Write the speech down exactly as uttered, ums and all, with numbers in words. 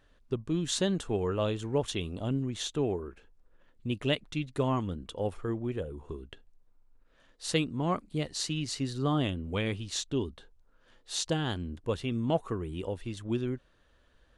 The Boo Centaur lies rotting unrestored, neglected garment of her widowhood. Saint Mark yet sees his lion where he stood, stand but in mockery of his withered